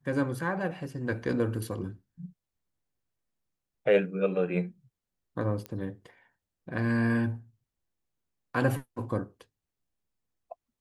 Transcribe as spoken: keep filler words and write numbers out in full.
كذا مساعدة بحيث إنك تقدر توصل. حلو، يلا بينا. خلاص تمام. آه أنا فكرت.